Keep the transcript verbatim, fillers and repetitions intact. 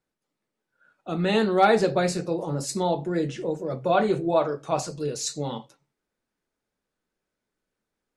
A man rides a bicycle on a small bridge over a body of water, possibly a swamp.